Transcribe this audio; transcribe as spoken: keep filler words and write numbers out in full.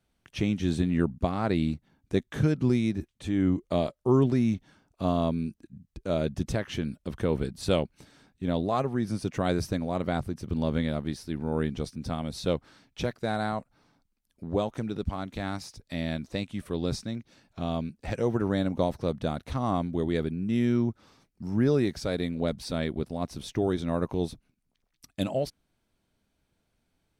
changes in your body that could lead to uh, early um, uh, detection of COVID. So, you know, a lot of reasons to try this thing. A lot of athletes have been loving it, obviously Rory and Justin Thomas. So check that out. Welcome to the podcast, and thank you for listening. Um, head over to random golf club dot com, where we have a new, really exciting website with lots of stories and articles. And also